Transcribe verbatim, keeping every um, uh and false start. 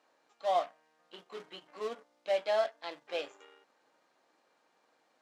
God. It could be good, better, and best.